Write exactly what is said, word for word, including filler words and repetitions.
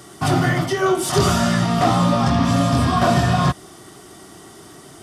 To make you scream.